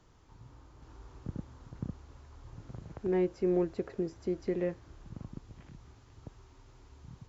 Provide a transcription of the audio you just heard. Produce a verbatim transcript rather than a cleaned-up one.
найти мультик мстители